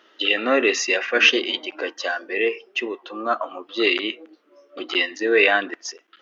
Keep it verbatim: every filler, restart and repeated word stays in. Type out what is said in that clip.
Igihe Knowless yafashe igika cya mbere cy'ubutumwa umubyeyi mugenzi we yanditse